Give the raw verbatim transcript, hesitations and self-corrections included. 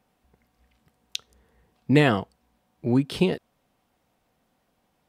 Now, we can't